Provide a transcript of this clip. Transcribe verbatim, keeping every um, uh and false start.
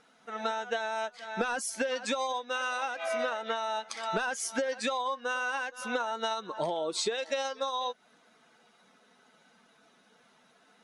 مست جامت منم مست جامت منم عاشق نام